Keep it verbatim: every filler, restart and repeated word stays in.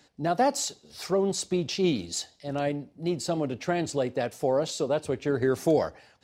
Now that's throne speech ease, and I need someone to translate that for us, so that's what you're here for.